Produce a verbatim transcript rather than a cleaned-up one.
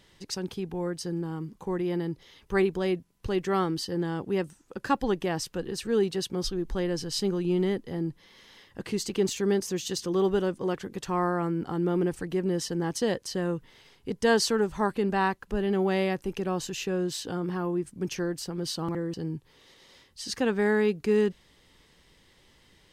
on keyboards and um, accordion, and Brady played played drums. And uh, we have a couple of guests, but it's really just mostly we played as a single unit and acoustic instruments. There's just a little bit of electric guitar on, on Moment of Forgiveness, and that's it. So it does sort of harken back, but in a way I think it also shows um, how we've matured some as songwriters, and it's just got a very good